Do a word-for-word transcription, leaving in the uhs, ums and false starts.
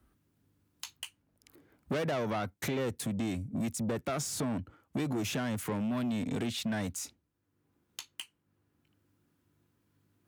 weather over clear today with better sun wey go shine from morning reach night.